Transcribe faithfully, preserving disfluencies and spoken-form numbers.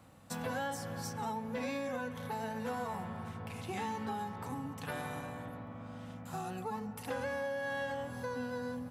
Brazos aún miro el reloj, queriendo encontrar algo entre